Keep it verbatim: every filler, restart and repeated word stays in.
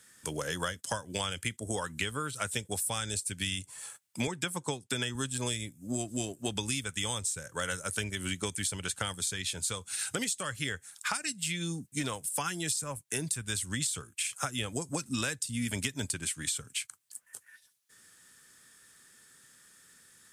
the way, right? Part one, and people who are givers, I think, will find this to be more difficult than they originally will will, will believe at the onset, right? I, I think if we go through some of this conversation. So let me start here. How did you, you know, find yourself into this research? How, you know, what what led to you even getting into this research?